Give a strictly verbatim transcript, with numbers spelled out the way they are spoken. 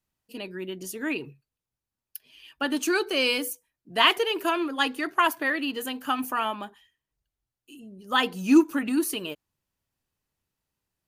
can agree to disagree. But the truth is that didn't come, like your prosperity doesn't come from like you producing it.